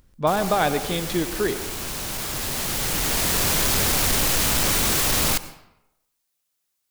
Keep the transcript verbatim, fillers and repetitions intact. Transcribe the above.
By and by they came to a creek.